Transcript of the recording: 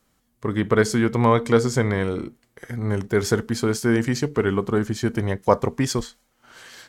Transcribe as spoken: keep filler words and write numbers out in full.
Porque para esto yo tomaba clases en el, en el tercer piso de este edificio, pero el otro edificio tenía cuatro pisos.